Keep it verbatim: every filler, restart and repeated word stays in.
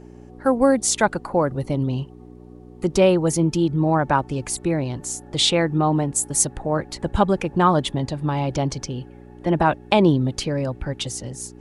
Her words struck a chord within me. The day was indeed more about the experience, the shared moments, the support, the public acknowledgement of my identity, than about any material purchases.